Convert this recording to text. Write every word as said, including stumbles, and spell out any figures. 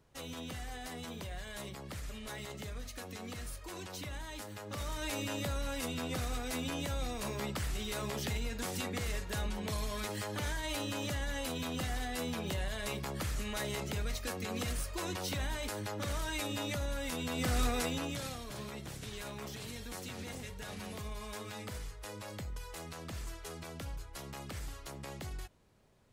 Ай-яй-яй, моя девочка, ты не скучай. Ой-ой-ой-ой, я уже еду к тебе домой. Ай-яй-яй-яй, моя девочка, ты не скучай. Ой-ой-ой-ой, я уже еду к тебе домой.